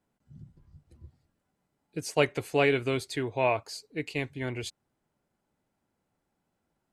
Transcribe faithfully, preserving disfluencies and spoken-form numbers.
It's like the flight of those two hawks, it can't be understood.